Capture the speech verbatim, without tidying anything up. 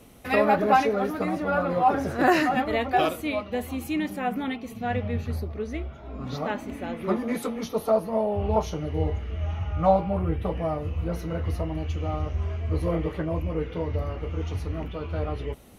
Rekao si da si sinoć saznao neke stvari o bivšoj supruzi. Šta si saznao? Pa nisam ništa saznao loše, nego na odmoru i to, pa ja sam rekao samo neću da zovem dok je na odmoru i to, da pričam sa njom, to je taj razgovor.